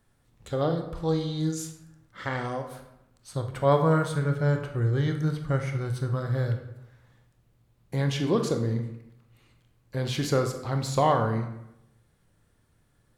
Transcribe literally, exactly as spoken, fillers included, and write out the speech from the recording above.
Can I please have some twelve hour Sudafed to relieve this pressure that's in my head? And she looks at me and she says, I'm sorry.